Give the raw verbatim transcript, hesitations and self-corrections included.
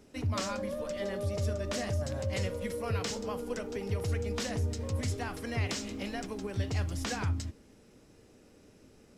My hobbies for N M C to the test. And if you front, I put my foot up in your freaking chest. Freestyle fanatic, and never will it ever stop.